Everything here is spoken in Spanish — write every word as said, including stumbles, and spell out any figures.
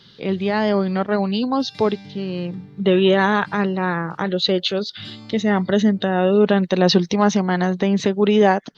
El día de hoy nos reunimos porque debido a, la, a los hechos que se han presentado durante las últimas semanas de inseguridad,